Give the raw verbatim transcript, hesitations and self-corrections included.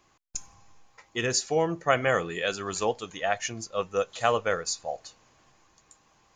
It has formed primarily as a result of the actions of the Calaveras Fault.